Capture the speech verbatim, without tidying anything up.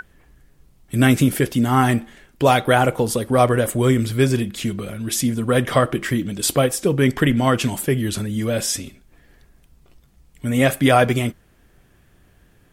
In nineteen fifty-nine, black radicals like Robert F. Williams visited Cuba and received the red carpet treatment despite still being pretty marginal figures on the U S scene. When the F B I began